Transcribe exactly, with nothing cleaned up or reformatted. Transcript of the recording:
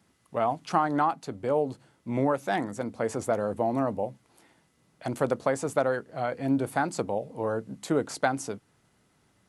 Well, trying not to build more things in places that are vulnerable, and for the places that are uh, indefensible or too expensive,